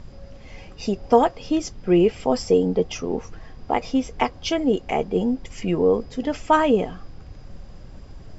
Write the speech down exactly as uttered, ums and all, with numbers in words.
He thought he's brave for saying the truth, but he's actually adding fuel to the fire.